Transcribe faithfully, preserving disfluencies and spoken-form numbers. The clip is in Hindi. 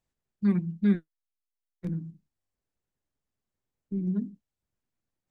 हम्म हम्म हम्म हम्म